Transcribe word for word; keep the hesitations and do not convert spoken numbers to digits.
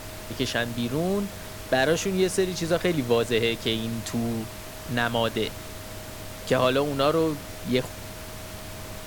بکشن بیرون، براشون یه سری چیزا خیلی واضحه که این تو نماده، که حالا اونا رو یه